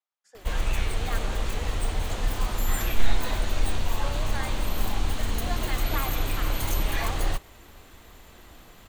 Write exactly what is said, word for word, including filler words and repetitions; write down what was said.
สื่อมาเนี่ยหรือยังรู้ไหมเรื่องนั้นกลายเป็นข่าวแล้ว